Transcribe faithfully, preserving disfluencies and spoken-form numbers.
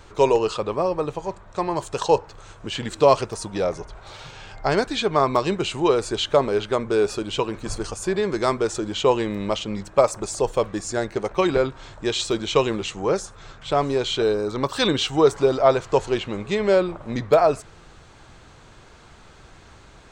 כל אורך הדבר, אבל לפחות כמה מפתחות בשביל לפתוח את הסוגיה הזאת. האמת היא שמאמרים בשבועס יש כמה, יש גם בסוידישורים כיסוי חסידים וגם בסוידישורים, מה שנדפס בסוף הביס יינקב הכולל, יש סוידישורים לשבועס. שם יש, זה מתחיל עם שבועס ליל א' תוף ר' מ' ג' מבעל